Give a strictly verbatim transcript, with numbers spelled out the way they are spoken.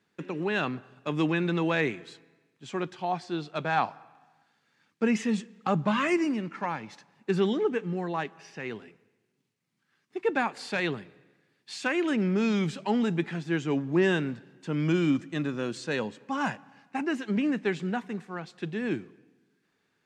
at the whim of the wind and the waves. Just sort of tosses about. But he says, abiding in Christ is a little bit more like sailing. Think about sailing. Sailing moves only because there's a wind to move into those sails. But that doesn't mean that there's nothing for us to do.